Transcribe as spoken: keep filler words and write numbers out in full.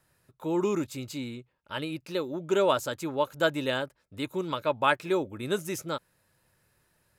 कडू रूचीचीं आनी इतल्या उग्र वासाचीं वखदां दिल्यांत देखून म्हाका बाटल्यो उगडीनच दिसना.